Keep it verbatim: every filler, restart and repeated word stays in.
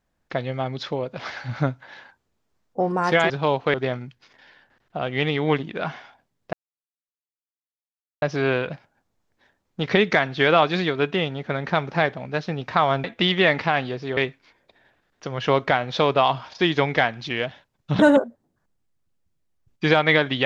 感觉蛮不错的。我妈煮虽然之后会有点呃云里雾里的，但是你可以感觉到，就是有的电影你可能看不太懂，但是你看完第一遍看也是有会怎么说感受到是一种感觉，就像那个李